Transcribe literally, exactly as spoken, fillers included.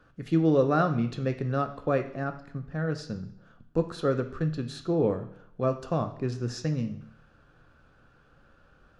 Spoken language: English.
If you will allow me to make a not quite apt comparison, books are the printed score, while talk is the singing.